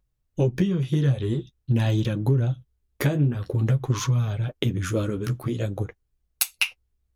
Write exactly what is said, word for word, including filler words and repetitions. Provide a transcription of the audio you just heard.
Opiyo Hillary naayiragura kandi naakunda kujwara ebijwaro birikwiragura